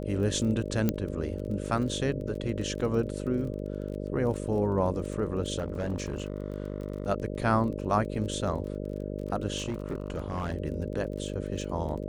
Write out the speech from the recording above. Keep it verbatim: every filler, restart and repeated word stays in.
He listened attentively and fancied that he discovered through three or four rather frivolous adventures that the Count, like himself, had a secret to hide in the depths of his heart.